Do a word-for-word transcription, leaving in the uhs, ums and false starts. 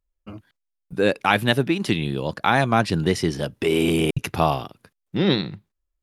Mm. The, I've never been to New York. I imagine this is a big park. Mm.